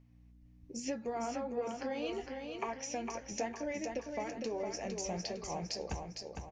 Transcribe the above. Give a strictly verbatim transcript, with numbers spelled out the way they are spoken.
Zebrana wood grain accents decorated the front doors and center console.